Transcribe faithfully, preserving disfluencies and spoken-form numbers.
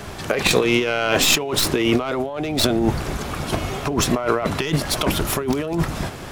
Actually uh, shorts the motor windings and pulls the motor up dead, stops it freewheeling.